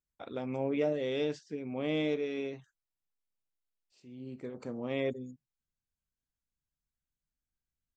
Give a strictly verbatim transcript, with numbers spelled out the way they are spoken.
la novia de este muere, sí, creo que muere.